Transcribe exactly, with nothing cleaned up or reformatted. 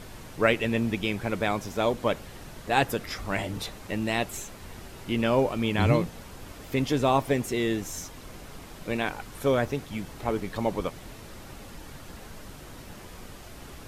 right? And then the game kind of balances out. But that's a trend, and that's, you know, I mean, mm-hmm. I don't. Finch's offense is. I mean, I, Phil, I think you probably could come up with a